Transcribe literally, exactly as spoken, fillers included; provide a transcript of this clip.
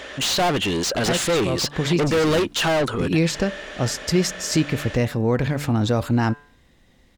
savages as a phase in their late childhood. De eerste als twistzieke vertegenwoordiger van een zogenaamd